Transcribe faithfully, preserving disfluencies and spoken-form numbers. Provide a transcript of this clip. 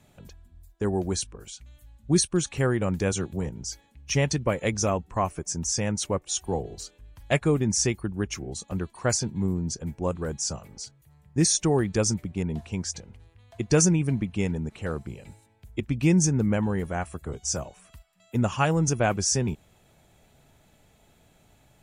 There were whispers. Whispers carried on desert winds, chanted by exiled prophets in sand-swept scrolls, echoed in sacred rituals under crescent moons and blood-red suns. This story doesn't begin in Kingston. It doesn't even begin in the Caribbean. It begins in the memory of Africa itself, in the highlands of Abyssinia.